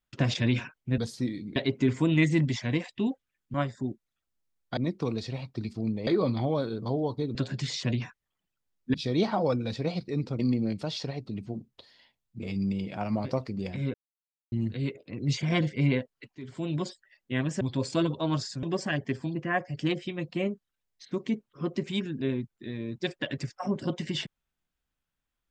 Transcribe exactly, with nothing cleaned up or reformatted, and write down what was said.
بتاع الشريحه نت. بس التليفون نزل بشريحته نوع فوق. النت ولا شريحه التليفون؟ ايوه، ما هو هو كده. انت تفتش الشريحه. شريحه ولا شريحه انتر؟ اني ما ينفعش شريحه تليفون، لاني على ما اعتقد يعني. هي مم. هي مش عارف ايه هي. التليفون بص، يعني مثلا متوصله بقمر الصناعي، بص على التليفون بتاعك هتلاقي في مكان سوكت تحط فيه ال- آه، تفتح تفتحه وتحط فيه